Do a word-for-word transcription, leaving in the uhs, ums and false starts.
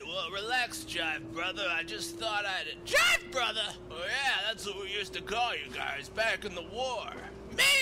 Well, relax, Jive Brother. I just thought I'd... Jive Brother? Oh, yeah, that's what we used to call you guys back in the war. Me?